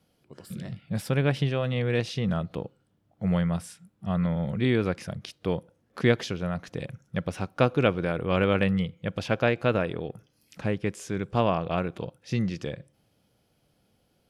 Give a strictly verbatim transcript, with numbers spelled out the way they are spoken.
ことですね。いやそれが非常に嬉しいなと思います。あの龍与崎さんきっと区役所じゃなくてやっぱサッカークラブである我々にやっぱ社会課題を解決するパワーがあると信じて